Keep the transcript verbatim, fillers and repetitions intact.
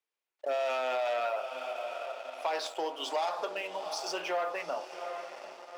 uh, faz todos lá, também não precisa de ordem não.